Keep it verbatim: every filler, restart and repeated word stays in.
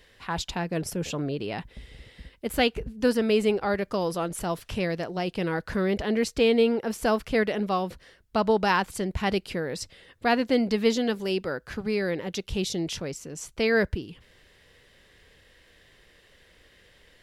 hashtag on social media. It's like those amazing articles on self-care that liken our current understanding of self-care to involve bubble baths and pedicures, rather than division of labor, career and education choices, therapy.